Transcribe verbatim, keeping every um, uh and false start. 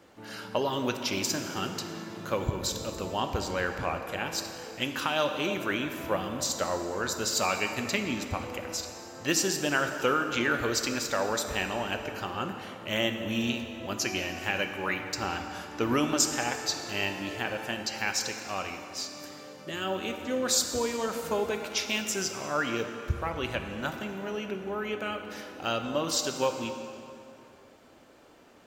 along with Jason Hunt, co-host of the Wampa's Lair podcast, and Kyle Avery from Star Wars The Saga Continues podcast. This has been our third year hosting a Star Wars panel at the con, and we, once again, had a great time. The room was packed, and we had a fantastic audience. Now, if you're spoiler-phobic, chances are you probably have nothing really to worry about. Uh, most of what we